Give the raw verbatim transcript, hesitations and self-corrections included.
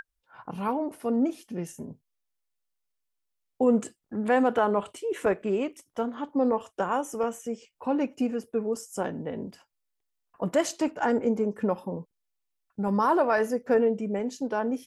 Raum von Nichtwissen. Und wenn man da noch tiefer geht, dann hat man noch das, was sich kollektives Bewusstsein nennt. Und das steckt einem in den Knochen. Normalerweise können die Menschen da nicht